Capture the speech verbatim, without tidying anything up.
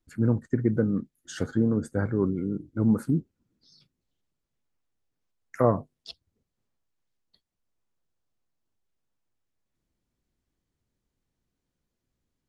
في منهم كتير جدا شاطرين ويستاهلوا اللي هم فيه. اه.